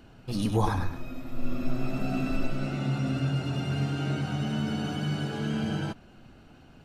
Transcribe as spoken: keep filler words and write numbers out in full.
遗忘。